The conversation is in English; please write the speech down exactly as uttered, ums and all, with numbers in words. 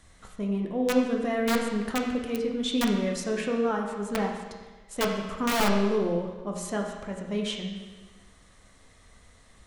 Nothing in all the various and complicated machinery of social life was left save the primal law of self-preservation.